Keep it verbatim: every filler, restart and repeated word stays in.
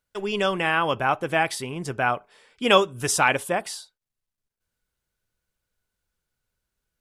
we know now about the vaccines, about, you know, the side effects.